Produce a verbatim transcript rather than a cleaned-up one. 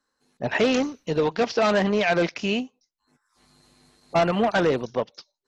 الحين اذا وقفت انا هني على الكي انا مو عليه بالضبط،